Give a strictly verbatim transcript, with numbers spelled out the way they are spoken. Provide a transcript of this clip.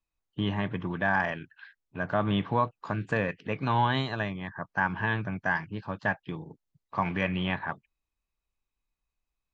ที่ให้ไปดูได้แล้วก็มีพวกคอนเสิร์ตเล็กน้อยอะไรเงี้ยครับตามห้างต่างๆที่เขาจัดอยู่ของเดือนนี้ครับ